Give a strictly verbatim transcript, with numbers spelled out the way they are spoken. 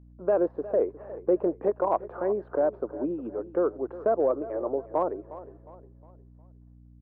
That is to say, they can pick off tiny scraps of weed or dirt which settle on the animal's body.